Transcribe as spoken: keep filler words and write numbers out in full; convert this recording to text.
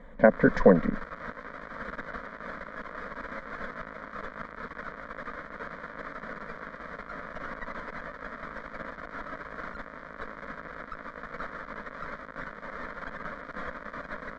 Chapter twenty.